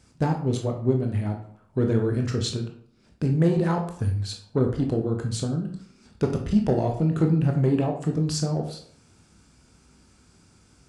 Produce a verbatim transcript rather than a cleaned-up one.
That was what women had where they were interested. They made out things where people were concerned that the people often couldn't have made out for themselves.